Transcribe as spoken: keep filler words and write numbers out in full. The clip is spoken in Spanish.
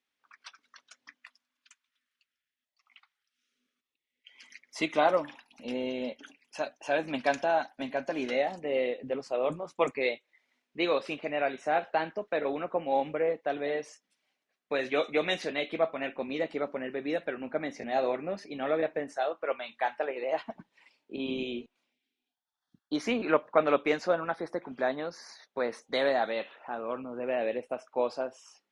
Sí, claro. Eh, sa- sabes, me encanta, me encanta la idea de, de los adornos porque, digo, sin generalizar tanto, pero uno como hombre, tal vez, pues yo, yo mencioné que iba a poner comida, que iba a poner bebida, pero nunca mencioné adornos y no lo había pensado, pero me encanta la idea. Y, y sí, lo- cuando lo pienso en una fiesta de cumpleaños, pues debe de haber adornos, debe de haber estas cosas.